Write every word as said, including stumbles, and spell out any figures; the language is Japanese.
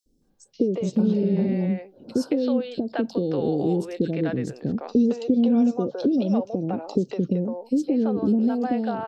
指定させて、そういったことを植え付けられるんですか？植え付けられます。今思ったらですけど、その名前が